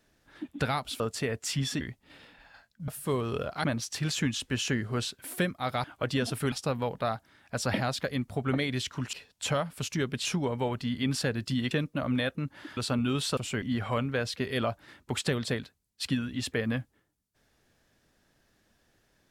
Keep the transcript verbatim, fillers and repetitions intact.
drabsfred til at tisse. Har fået Ahmeds tilsynsbesøg hos fem Arab, og de er selvfølgelig, hvor der altså hersker en problematisk kultur, tør forstyrre betur, hvor de indsatte de ikke kendte om natten, eller så nødsatsforsøg i håndvaske, eller bogstaveligt talt skide i spande.